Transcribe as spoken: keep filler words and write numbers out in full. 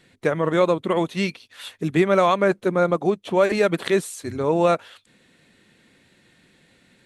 تعمل رياضه بتروح وتيجي. البهيمه لو عملت م- مجهود شويه بتخس، اللي هو